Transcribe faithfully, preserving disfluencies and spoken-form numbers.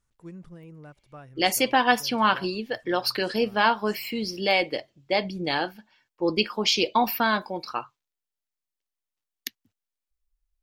La séparation arrive lorsque Reva refuse l'aide d'Abhinav pour décrocher enfin un contrat.